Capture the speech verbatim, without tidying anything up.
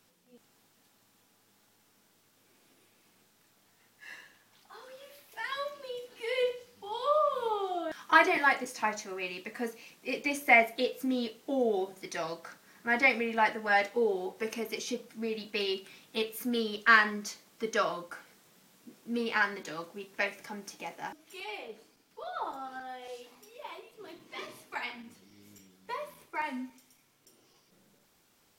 I don't like this title really because it, this says it's me or the dog, and I don't really like the word or because it should really be it's me and the dog. Me and the dog, we both come together. Good boy! Yeah, he's my best friend. Best friend.